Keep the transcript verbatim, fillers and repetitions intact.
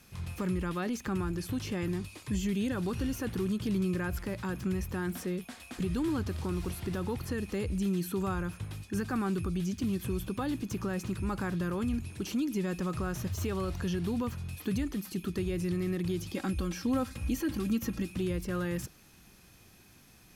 Формировались команды случайно. В жюри работали сотрудники Ленинградской атомной станции. Придумал этот конкурс педагог ЦРТ Денис Уваров. За команду-победительницу выступали пятиклассник Макар Доронин, ученик девятого класса Всеволод Кожедубов, студент Института ядерной энергетики Антон Шуров и сотрудница предприятия эл а эс.